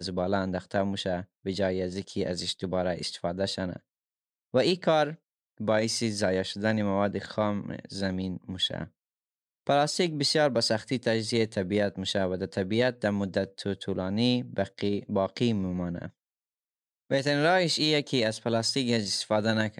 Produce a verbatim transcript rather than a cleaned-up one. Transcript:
زباله انداخته میشه به جای از اینکه ازش دوباره استفاده شنه و این کار باعث ضایع شدن مواد خام زمین میشه. پلاستیک بسیار به سختی تجزیه طبیعت میشه و در طبیعت در مدت طولانی باقی باقی میمانه. بهترین راهش اینه که از پلاستیک استفاده نکنید.